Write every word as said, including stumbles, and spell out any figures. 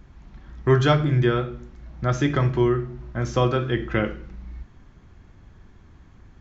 Rojak India Nasi Campur and Salted Egg Crab